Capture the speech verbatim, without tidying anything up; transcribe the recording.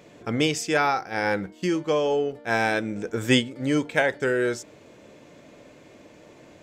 Amicia and Hugo and the new characters